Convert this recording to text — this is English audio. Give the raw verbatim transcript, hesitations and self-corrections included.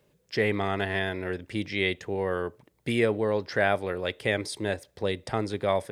Jay Monahan or the P G A Tour, or be a world traveler like Cam Smith, played tons of golf